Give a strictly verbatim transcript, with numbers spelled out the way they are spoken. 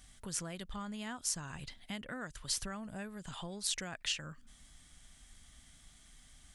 was laid upon the outside, and earth was thrown over the whole structure.